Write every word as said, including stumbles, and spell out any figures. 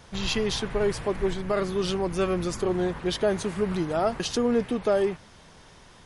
Dzisiejszy projekt spotkał się z bardzo dużym odzewem ze strony mieszkańców Lublina. Szczególnie tutaj